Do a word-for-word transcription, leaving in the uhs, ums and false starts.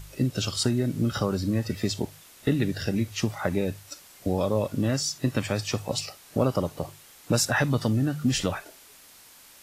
انت شخصيا من خوارزميات الفيسبوك اللي بتخليك تشوف حاجات وآراء ناس انت مش عايز تشوفها اصلا ولا طلبتها. بس احب اطمنك مش لوحدك.